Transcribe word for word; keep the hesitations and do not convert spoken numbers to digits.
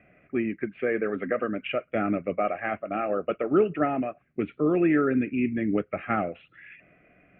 You could say there was a government shutdown of about a half an hour, but the real drama was earlier in the evening with the House.